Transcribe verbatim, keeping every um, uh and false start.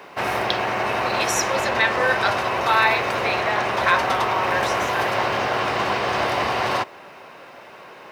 Luis was a member of the Phi Beta Kappa Honor Society.